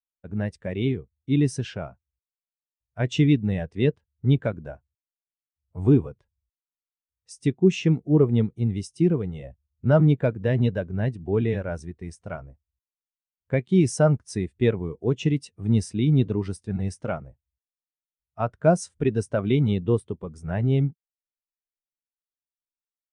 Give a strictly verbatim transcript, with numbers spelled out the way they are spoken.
Гнать Корею или США? Очевидный ответ – никогда. Вывод. С текущим уровнем инвестирования нам никогда не догнать более развитые страны. Какие санкции в первую очередь внесли недружественные страны? Отказ в предоставлении доступа к знаниям,